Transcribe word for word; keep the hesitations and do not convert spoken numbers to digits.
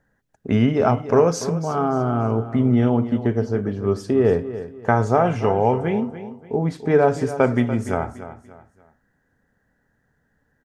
E a próxima opinião aqui que eu quero saber de você é: casar jovem ou esperar se estabilizar?